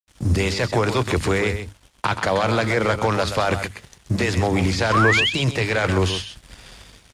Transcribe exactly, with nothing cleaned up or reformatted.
de ese acuerdo, que fue acabar la guerra con las FARC, desmovilizarlos, integrarlos